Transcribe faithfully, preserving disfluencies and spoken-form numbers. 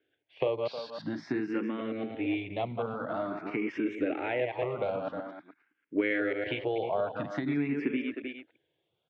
Folks, this is among the number of cases that I have heard of where people are continuing to be